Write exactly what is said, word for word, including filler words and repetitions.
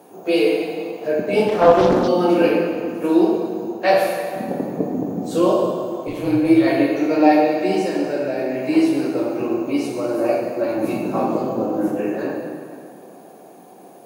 pay thirteen thousand four hundred to F. So it will be added to the liabilities and the liabilities will come to rupees one lakh nineteen thousand one hundred